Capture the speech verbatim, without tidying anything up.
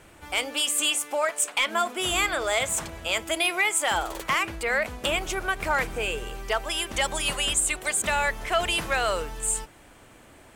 N B C Sports M L B analyst Anthony Rizzo, actor Andrew McCarthy, W W E superstar Cody Rhodes.